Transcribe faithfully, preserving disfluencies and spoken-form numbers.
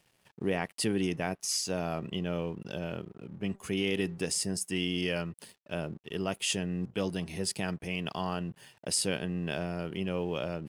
reactivity that's um, you know uh, been created since the um, uh, election, building his campaign on a certain uh, you know uh,